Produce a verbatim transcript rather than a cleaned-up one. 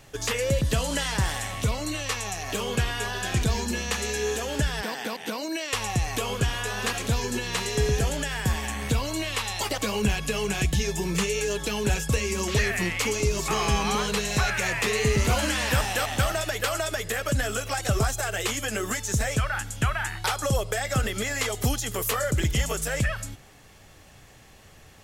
Don't I? Don't I? Don't I? Don't I? Don't I? Don't don't I? Don't I? Don't I? Don't I? Don't I? Don't I? Don't I give them hell? Don't I stay away from twelve? Born money, I got bills. Don't I? Don't don't I make don't I make debonair look like a lifestyle that even the richest hate? Don't I? Don't I? I blow a bag on Emilio Pucci preferably, give or take.